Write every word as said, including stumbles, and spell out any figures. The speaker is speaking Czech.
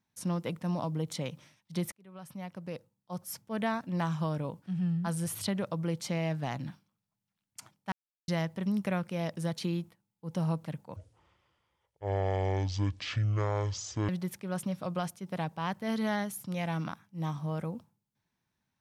snout i k tomu obličeji. Vždycky jdu vlastně jakoby od spoda nahoru mm-hmm. a ze středu obličeje ven. Takže první krok je začít u toho krku. A začíná se... Vždycky vlastně v oblasti teda páteře směrama nahoru.